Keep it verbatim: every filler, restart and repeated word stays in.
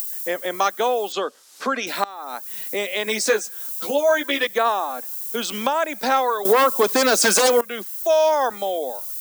and, and my goals are pretty high. And, and he says, glory be to God, whose mighty power at work within us is able to do far more